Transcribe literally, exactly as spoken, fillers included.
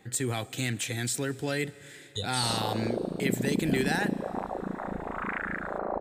to how Cam Chancellor played. Yes. Um, if they can do that,